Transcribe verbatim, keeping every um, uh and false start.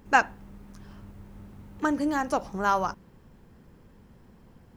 แบบมันคืองานจบของเราอะ